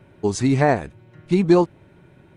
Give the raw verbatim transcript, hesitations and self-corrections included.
he had. He built